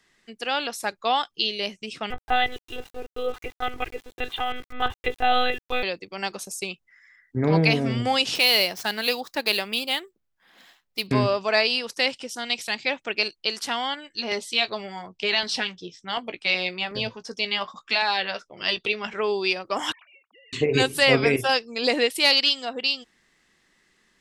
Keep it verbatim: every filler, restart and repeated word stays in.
entró, lo sacó y les dijo, no saben los sortudos que son porque ese es el chabón más pesado del pueblo, tipo una cosa así. Como que es No. muy jede, o sea, no le gusta que lo miren. Tipo, Mm, por ahí ustedes que son extranjeros, porque el, el chabón les decía como que eran yanquis, ¿no? Porque mi amigo sí. justo tiene ojos claros, como el primo es rubio, como, no Sí, sé, ok. pensó- les decía gringos, gringos.